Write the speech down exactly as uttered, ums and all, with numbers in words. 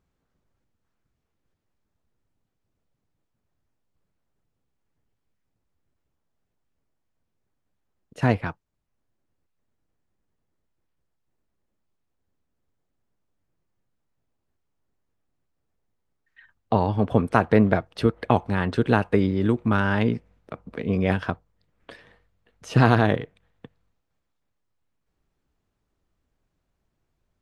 ใช่ครับอ๋อของผมตัดเป็นแบบชุดออกงานชุดราตรีลูกไม้แบบอย่างเงี้ยครับใช่